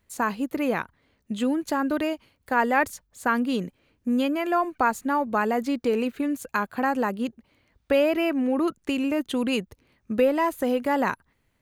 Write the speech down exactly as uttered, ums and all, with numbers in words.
ᱥᱟᱹᱦᱤᱛ ᱨᱮᱭᱟᱜ ᱡᱩᱱ ᱪᱟᱸᱫᱳ ᱨᱮ ᱠᱟᱞᱟᱨᱥ ᱥᱟᱹᱜᱤᱧ ᱧᱮᱱᱮᱞᱚᱢ ᱯᱟᱥᱱᱟᱣ ᱵᱟᱞᱟᱡᱤ ᱴᱮᱞᱤᱯᱷᱤᱞᱤᱢᱥ ᱟᱠᱷᱲᱟ ᱞᱟᱹᱜᱤᱫ ᱯᱮ ᱨᱮ ᱢᱩᱲᱩᱫ ᱛᱤᱨᱞᱟᱹ ᱪᱩᱨᱤᱛ ᱵᱮᱞᱟ ᱥᱮᱦᱚᱜᱟᱞ ᱟᱜ